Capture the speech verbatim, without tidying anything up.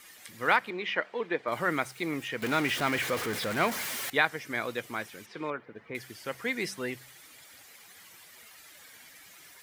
Similar to the case we saw previously,